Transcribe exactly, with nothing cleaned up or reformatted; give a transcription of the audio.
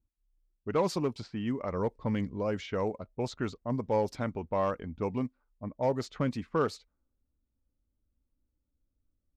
We'd also love to see you at our upcoming live show at Buskers on the Ball Temple Bar in Dublin on August twenty-first.